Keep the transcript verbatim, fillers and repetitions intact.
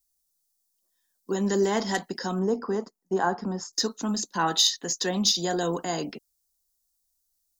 When the lead had become liquid, the alchemist took from his pouch the strange yellow egg.